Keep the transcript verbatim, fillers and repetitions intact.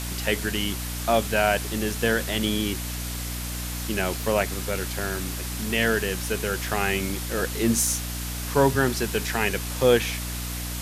integrity of that? And is there any, you know, for lack of a better term, like narratives that they're trying, or ins programs that they're trying to push